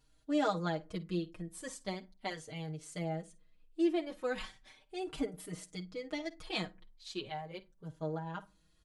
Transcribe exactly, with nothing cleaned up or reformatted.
We all like to be consistent, as Annie says, even if we're inconsistent in the attempt, she added with a laugh.